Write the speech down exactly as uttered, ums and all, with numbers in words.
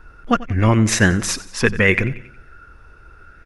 "What nonsense," said Bacon.